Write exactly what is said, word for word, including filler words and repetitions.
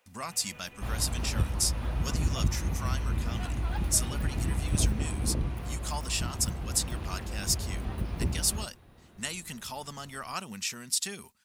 Brought to you by Progressive Insurance. Whether you love true crime or comedy, celebrity interviews or news, you call the shots on what's in your podcast queue. And guess what? Now you can call them on your auto insurance too